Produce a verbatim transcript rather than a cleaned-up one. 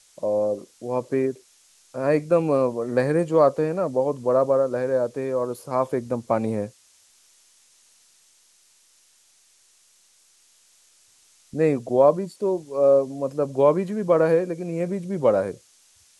और वहाँ पे हाँ एकदम अ, लहरें जो आते हैं ना, बहुत बड़ा बड़ा लहरें आते हैं और साफ एकदम पानी है। नहीं, गोवा बीच तो अ, मतलब गोवा बीच भी बड़ा है, लेकिन ये बीच भी बड़ा है।